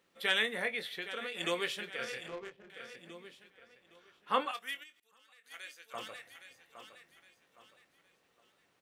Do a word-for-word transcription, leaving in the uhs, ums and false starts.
Challenge है कि इस क्षेत्र में इनोवेशन कैसे इनोवेशन हम अभी भी पुराने ढांचे से चल रहे हैं।